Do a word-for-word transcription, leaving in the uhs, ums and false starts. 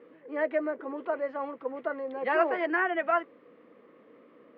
यहाँ के मैं कबूतर जैसा हूँ, कबूतर नहीं ना यार से ना ने बात